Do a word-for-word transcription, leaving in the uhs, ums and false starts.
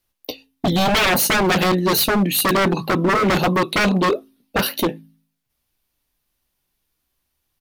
Il y met en scène la réalisation du célèbre tableau Le Raboteur de Parquet.